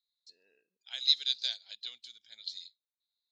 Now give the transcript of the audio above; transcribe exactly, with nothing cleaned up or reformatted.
I leave it at that. I don't do the penalty.